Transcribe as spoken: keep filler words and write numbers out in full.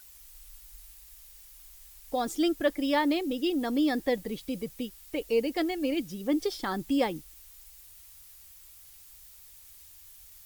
Counselling प्रक्रिया ने मिगी नमीं अंतर्दृश्टि दित्ती ते एह्दे कन्नै मेरे जीवन च शांति आई।